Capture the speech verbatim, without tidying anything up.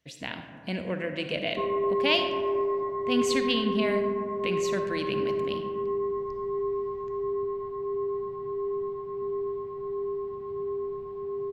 now in order to get in, okay? Thanks for being here. Thanks for breathing with me.